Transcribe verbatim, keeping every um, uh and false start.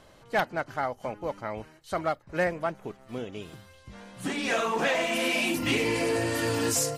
จากนักข่าวของพวกเขาสำหรับแรงวันพุธมื้อนี้ วี โอ เอ News